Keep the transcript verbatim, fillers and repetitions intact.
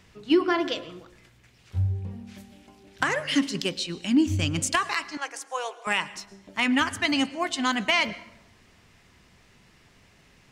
You gotta get me one. I don't have to get you anything, and stop acting like a spoiled brat. I am not spending a fortune on a bed.